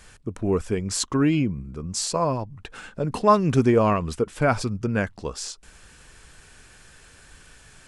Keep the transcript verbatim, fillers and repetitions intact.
The poor thing screamed and sobbed, and clung to the arms that fastened the necklace.